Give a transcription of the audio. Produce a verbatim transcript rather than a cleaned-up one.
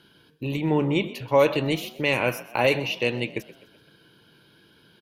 Limonit heute nicht mehr als eigenständiges